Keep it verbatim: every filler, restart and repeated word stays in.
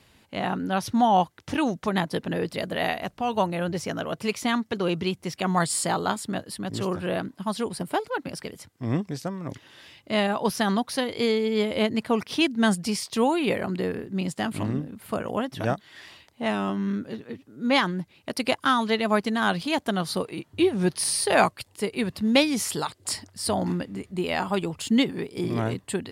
eh, några smakprov på den här typen av utredare ett par gånger under senare år. Till exempel då i brittiska Marcella som jag, som jag tror eh, Hans Rosenfeldt har varit med och skrivit. Mm, det stämmer nog. Eh, och sen också i eh, Nicole Kidmans Destroyer, om du minns den från mm. förra året tror jag. Ja. Um, men jag tycker aldrig det har varit i närheten av så utsökt, utmejslat som det har gjorts nu i Nej. True